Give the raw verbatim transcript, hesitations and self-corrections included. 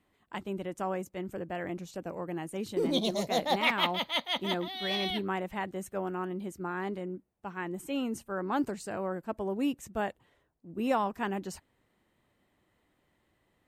I think that it's always been for the better interest of the organization. And if you look at it now, you know, granted, he might have had this going on in his mind and behind the scenes for a month or so or a couple of weeks, but we all kind of just